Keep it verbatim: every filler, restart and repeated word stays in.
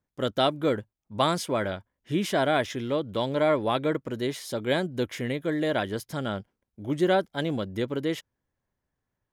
प्रतापगढ, बांसवाडा हीं शारां आशिल्लो दोंगराळ वागड प्रदेश सगळ्यांत दक्षिणेकडले राजस्थानांत, गुजरात आनी मध्य प्रदेश हांगासर.